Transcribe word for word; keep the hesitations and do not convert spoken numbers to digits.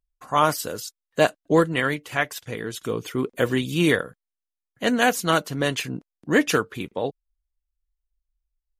process that ordinary taxpayers go through every year. And that's not to mention richer people